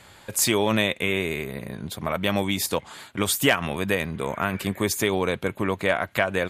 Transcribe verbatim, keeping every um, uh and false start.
e insomma l'abbiamo visto, lo stiamo vedendo anche in queste ore per quello che accade al